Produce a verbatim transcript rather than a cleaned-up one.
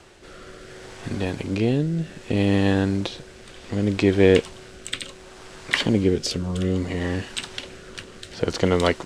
And then again, and I'm gonna give it, I'm just gonna give it some room here. So it's gonna like